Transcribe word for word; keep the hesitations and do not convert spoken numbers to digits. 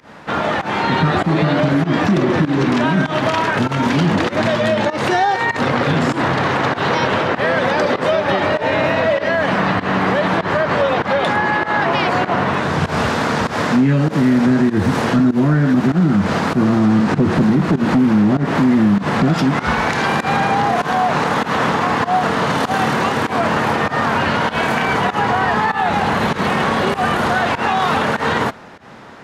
Neil, and that is Anawara Magana from Costa Mesa between right and second.